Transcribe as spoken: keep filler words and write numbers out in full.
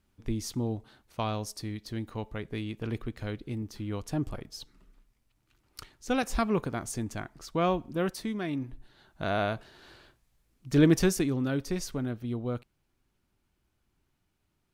these small files to, to incorporate the, the Liquid code into your templates. So let's have a look at that syntax. Well, there are two main uh, delimiters that you'll notice whenever you're working.